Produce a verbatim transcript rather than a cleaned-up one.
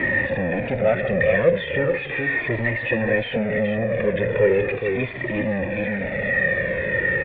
Gebracht im Herzstück für Next Generation im Projekt ist eben